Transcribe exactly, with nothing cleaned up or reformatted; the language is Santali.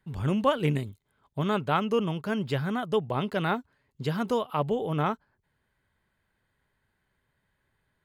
ᱵᱷᱟᱲᱩᱢᱵᱷᱟᱜ ᱞᱤᱱᱟᱹᱧ ᱾ ᱚᱱᱟ ᱫᱟᱱ ᱫᱚ ᱱᱚᱝᱠᱟᱱ ᱡᱟᱦᱟᱱᱟᱜ ᱫᱚ ᱵᱟᱝ ᱠᱟᱱᱟ ᱡᱟᱦᱟᱸ ᱫᱚ ᱟᱵᱚ ᱚᱱᱟ